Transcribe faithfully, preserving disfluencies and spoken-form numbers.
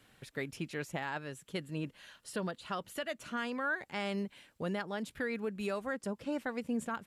first grade teachers have as kids need so much help. Set a timer, and when that lunch period would be over, it's okay if everything's not